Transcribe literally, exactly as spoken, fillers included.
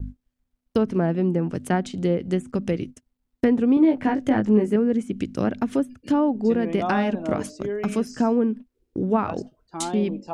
Tot mai avem de învățat și de descoperit. Pentru mine, cartea Dumnezeul risipitor a fost ca o gură de aer proaspăt. A fost ca un wow. Și